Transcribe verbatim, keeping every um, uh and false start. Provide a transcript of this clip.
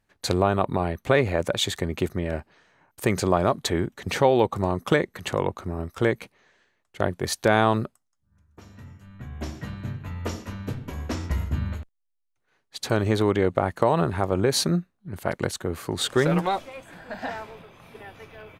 to line up my playhead, that's just going to give me a thing to line up to. Control or Command click, Control or Command click, drag this down. Let's turn his audio back on and have a listen. In fact, let's go full screen. Set 'em up.